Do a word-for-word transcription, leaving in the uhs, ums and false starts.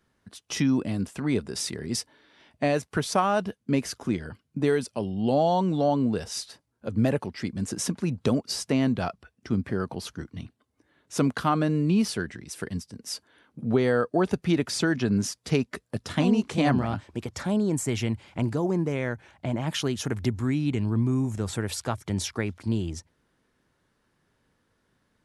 two and three of this series. As Prasad makes clear, there is a long, long list of medical treatments that simply don't stand up to empirical scrutiny. Some common knee surgeries, for instance, where orthopedic surgeons take a tiny, tiny camera, camera, make a tiny incision, and go in there and actually sort of debride and remove those sort of scuffed and scraped knees.